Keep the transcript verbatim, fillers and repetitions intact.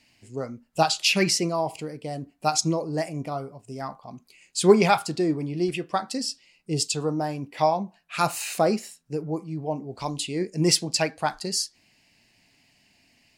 room. That's chasing after it again. That's not letting go of the outcome. So what you have to do when you leave your practice is to remain calm, have faith that what you want will come to you. And this will take practice.